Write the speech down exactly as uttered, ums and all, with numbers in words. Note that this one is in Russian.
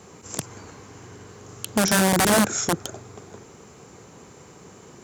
журавли маршрут